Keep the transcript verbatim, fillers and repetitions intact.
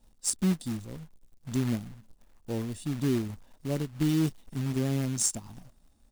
Speak evil, do none, or if you do, let it be in grand style.